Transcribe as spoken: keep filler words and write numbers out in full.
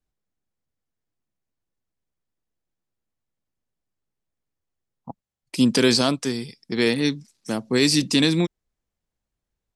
Qué interesante. Ve, vea, pues si tienes